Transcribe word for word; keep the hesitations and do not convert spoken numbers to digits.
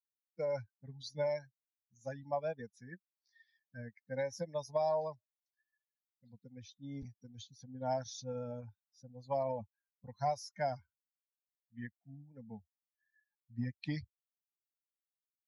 různé zajímavé věci, které jsem nazval, nebo ten dnešní, ten dnešní seminář jsem nazval Procházka věků nebo věky